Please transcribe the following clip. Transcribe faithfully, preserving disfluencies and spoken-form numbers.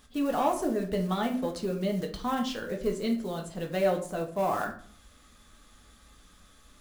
He would also have been mindful to amend the tonsure if his influence had availed so far.